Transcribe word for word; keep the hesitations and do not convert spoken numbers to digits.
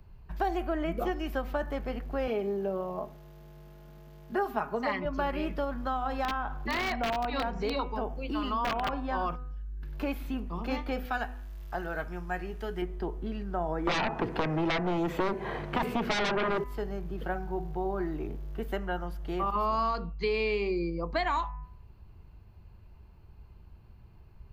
Ma le collezioni no. sono fatte per quello. Devo fare come Senti, mio marito il noia, il eh, noia ha detto, con cui non il ho noia che, si, che, che fa la... Allora mio marito ha detto il noia, perché è milanese, che si fa la collezione di francobolli, che sembrano scherzi. Oddio, però